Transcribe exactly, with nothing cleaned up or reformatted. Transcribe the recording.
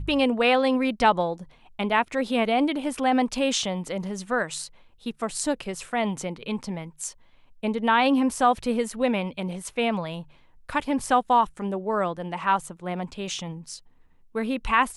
weeping and wailing redoubled, and after he had ended his lamentations and his verse, he forsook his friends and intimates, and denying himself to his women and his family, cut himself off from the world in the house of lamentations, where he passed